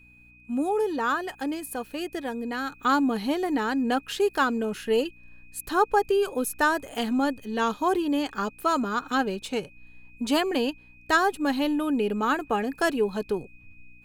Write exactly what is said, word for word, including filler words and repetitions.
મૂળ લાલ અને સફેદ રંગના આ મહેલના નકશીકામનો શ્રેય સ્થપતિ ઉસ્તાદ અહેમદ લાહોરીને આપવામાં આવે છે, જેમણે તાજ મહેલનું નિર્માણ પણ કર્યું હતું.